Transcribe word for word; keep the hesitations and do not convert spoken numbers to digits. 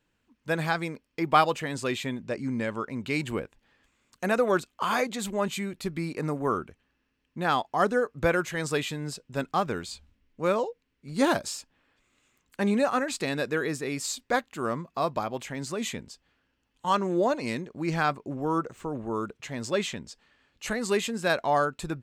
than having a Bible translation that you never engage with. In other words, I just want you to be in the Word. Now, are there better translations than others? Well, yes. And you need to understand that there is a spectrum of Bible translations. On one end, we have word-for-word translations, translations that are to the